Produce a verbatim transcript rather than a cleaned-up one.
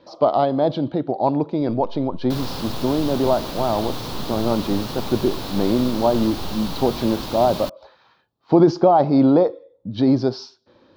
But I imagine people onlooking and watching what Jesus was doing, they'd be like, wow, what's going on, Jesus? That's a bit mean. Why are you, you torturing this guy? But for this guy, he let Jesus